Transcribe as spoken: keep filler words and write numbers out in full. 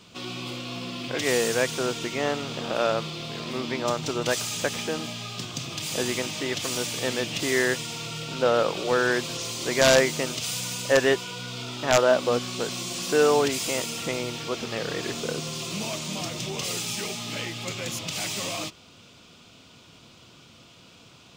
Okay, back to this again. Uh, moving on to the next section. As you can see from this image here, the words, the guy can edit how that looks, but still he can't change what the narrator says. Mark my words, you'll pay for this, Kakarot.